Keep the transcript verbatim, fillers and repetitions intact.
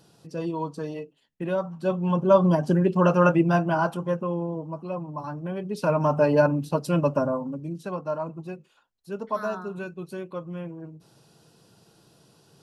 चाहिए वो चाहिए। फिर अब जब मतलब मैच्योरिटी थोड़ा थोड़ा दिमाग में आ चुके तो मतलब मांगने में भी शर्म आता है यार, सच में बता रहा हूँ, मैं दिल से बता रहा हूँ तुझे, तुझे तो पता है, हाँ। तुझे तुझे कब मैं